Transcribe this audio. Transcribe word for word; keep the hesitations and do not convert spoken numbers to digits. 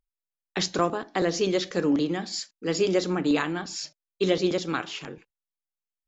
Es troba a les Illes Carolines, les Illes Mariannes i les Illes Marshall.